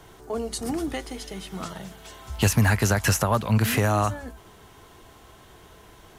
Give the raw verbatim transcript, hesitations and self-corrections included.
Und nun bitte ich dich mal. Jasmin hat gesagt, das dauert ungefähr